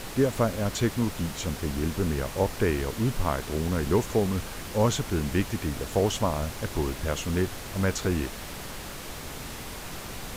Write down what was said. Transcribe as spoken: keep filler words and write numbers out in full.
Derfor er teknologi, som kan hjælpe med at opdage og udpege droner i luftrummet, også blevet en vigtig del af forsvaret af både personel og materiel.